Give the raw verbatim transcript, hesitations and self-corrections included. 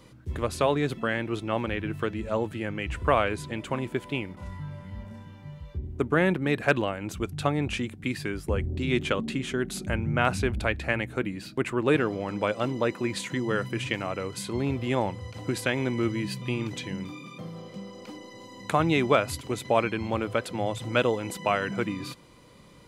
Gvasalia's brand was nominated for the L V M H Prize in twenty fifteen. The brand made headlines with tongue-in-cheek pieces like D H L t-shirts and massive Titanic hoodies, which were later worn by unlikely streetwear aficionado Celine Dion, who sang the movie's theme tune. Kanye West was spotted in one of Vetements' metal-inspired hoodies.